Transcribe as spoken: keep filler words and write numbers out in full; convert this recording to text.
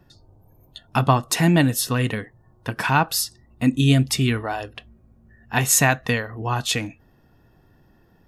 About ten minutes later, the cops and E M T arrived. I sat there watching.